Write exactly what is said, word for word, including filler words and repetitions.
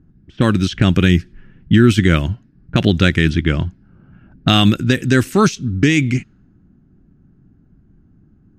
started this company years ago, a couple of decades ago. Um, they, their first big